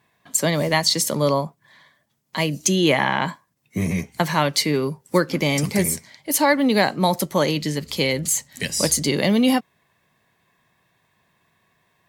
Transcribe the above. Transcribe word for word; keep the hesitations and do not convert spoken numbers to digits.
So anyway, that's just a little idea mm-hmm. of how to work it in, because it's hard when you got multiple ages of kids yes. what to do. And when you have